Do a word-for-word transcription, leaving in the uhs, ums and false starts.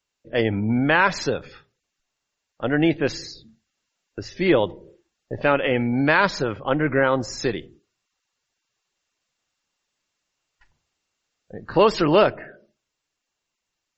a massive, underneath this, this field, they found a massive underground city. A closer look,